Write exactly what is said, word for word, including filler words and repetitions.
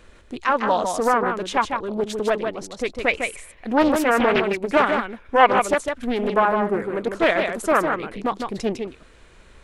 The outlaws surrounded the chapel in which the wedding was to take place, and when the ceremony was begun, Robin stepped between the bride and groom and declared that the ceremony could not continue.